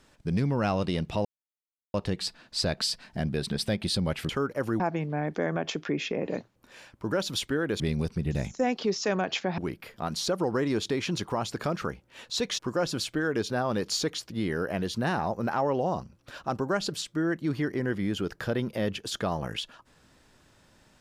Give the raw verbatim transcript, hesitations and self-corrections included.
The new morality in politics, sex, and business. Thank you so much for heard every having me. I very much appreciate it. Progressive Spirit is being with me today. Thank you so much for having me. Week on several radio stations across the country. Six Progressive Spirit is now in its sixth year and is now an hour long. On Progressive Spirit, you hear interviews with cutting-edge scholars.